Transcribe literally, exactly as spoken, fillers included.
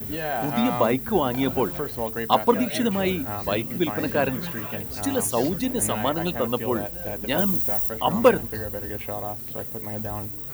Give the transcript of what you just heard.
പുതിയ ബൈക്ക് വാങ്ങിയപ്പോൾ അപ്രതീക്ഷിതമായി ബൈക്ക് വിൽപ്പനക്കാരൻ ചില സൗജന്യ സമ്മാനങ്ങൾ തന്നപ്പോൾ ഞാൻ അമ്പരന്നു.